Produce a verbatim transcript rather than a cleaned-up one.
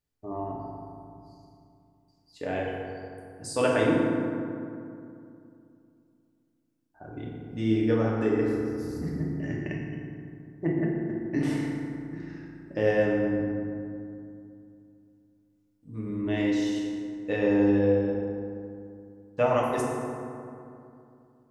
اه مش عارف. صالح ايوب. حبيبي دي اجابه هبديه. أم، ماشي. أه... تعرف اسم